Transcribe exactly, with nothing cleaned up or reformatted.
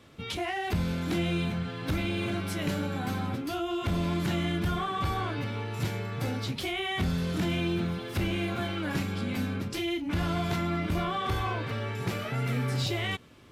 Kept me real till I'm moving on, but you can't leave feeling like you did no wrong. It's a shame.